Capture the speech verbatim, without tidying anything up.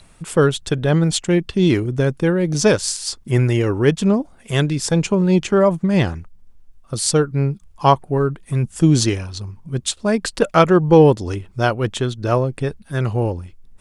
First, to demonstrate to you that there exists, in the original and essential nature of man, a certain awkward enthusiasm which likes to utter boldly that which is delicate and holy.